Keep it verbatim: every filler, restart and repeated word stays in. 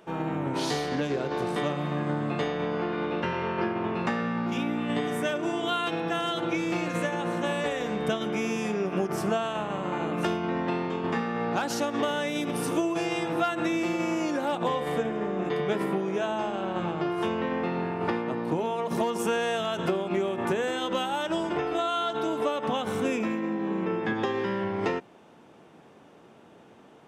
לידך. אם זהו רק תרגיל, זה אכן תרגיל מוצלח. השמיים צבועים וניל, האופק מפויח. הכל חוזר אדום יותר באלונקות ובפרחים.